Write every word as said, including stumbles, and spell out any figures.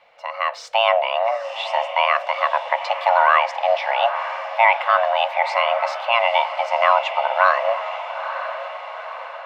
To have standing, which says they have to have a particularized injury. Very commonly, if you're saying this candidate is ineligible to run,